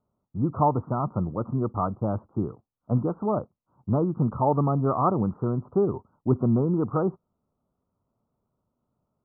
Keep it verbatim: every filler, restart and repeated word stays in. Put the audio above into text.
You call the shots on what's in your podcast, too. And guess what? Now you can call them on your auto insurance, too, with the Name Your Price